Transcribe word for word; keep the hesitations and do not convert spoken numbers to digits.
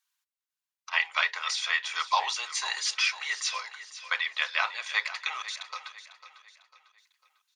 Ein weiteres Feld für Bausätze ist Spielzeug, bei dem der Lerneffekt genutzt wird.